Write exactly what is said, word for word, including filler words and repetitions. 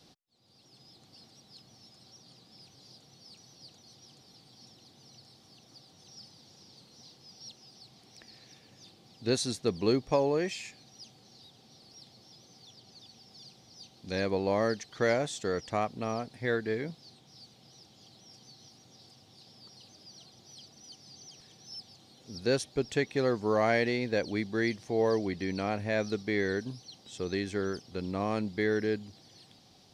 This is the blue Polish. They have a large crest or a top knot hairdo. This particular variety that we breed for, we do not have the beard. So these are the non-bearded